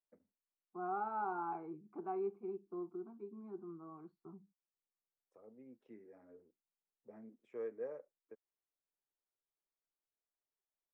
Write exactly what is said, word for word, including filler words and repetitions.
Vay, bu kadar yetenekli olduğunu bilmiyordum doğrusu. Tabii ki yani ben şöyle